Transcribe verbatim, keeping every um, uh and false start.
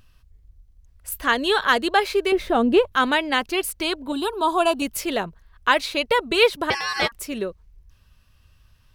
স্থানীয় আদিবাসীদের সঙ্গে আমার নাচের স্টেপগুলোর মহড়া দিচ্ছিলাম আর সেটা বেশ ভালো লাগছিল।